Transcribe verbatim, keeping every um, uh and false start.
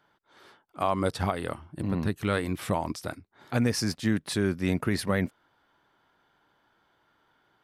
are much higher, in mm. particular in France then. And this is due to the increased rain?